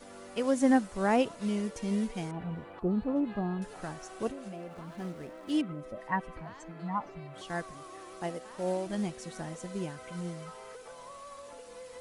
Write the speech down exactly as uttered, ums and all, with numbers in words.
It was in a bright new tin pan, and its daintily browned crust would have made them hungry, even if their appetites had not been sharpened by the cold and exercise of the afternoon.